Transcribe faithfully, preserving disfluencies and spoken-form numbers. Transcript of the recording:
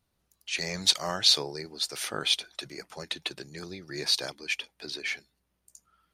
James R. Soley was the first to be appointed to the newly re-established position.